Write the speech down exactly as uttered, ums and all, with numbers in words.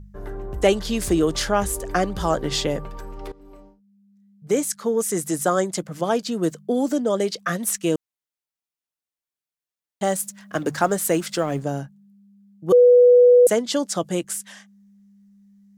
Thank you for your trust and partnership. This course is designed to provide you with all the knowledge and skills to test and become a safe driver. Essential topics